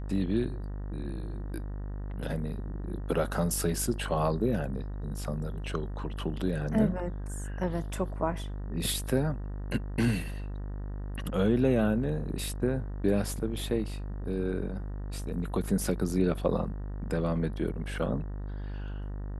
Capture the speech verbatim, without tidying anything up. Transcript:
bir e, hani bırakan sayısı çoğaldı yani. İnsanların çoğu kurtuldu yani. Evet, evet çok var. İşte öyle yani işte biraz da bir şey e, işte nikotin sakızıyla falan devam ediyorum şu an.